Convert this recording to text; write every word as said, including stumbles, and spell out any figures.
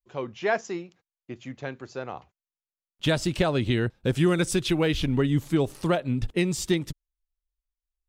code Jesse gets you ten percent off. Jesse Kelly here. If you're in a situation where you feel threatened, instinct